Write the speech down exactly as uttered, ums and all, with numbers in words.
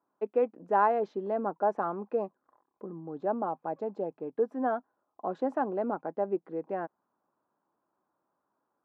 Jacket जाय आशिल्लें म्हाका सामकें, पूण म्हज्या मापाचें जॅकेटूच ना अशें सांगलें म्हाका त्या विक्रेत्यान.